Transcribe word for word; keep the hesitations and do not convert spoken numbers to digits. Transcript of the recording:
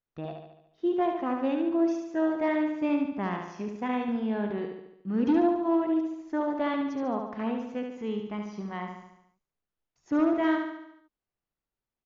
で、日高弁護士相談センター主催による無料法律相談所を開設いたします。相談